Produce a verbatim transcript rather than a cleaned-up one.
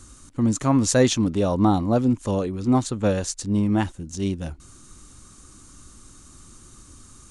From his conversation with the old man, Levin thought he was not averse to new methods either.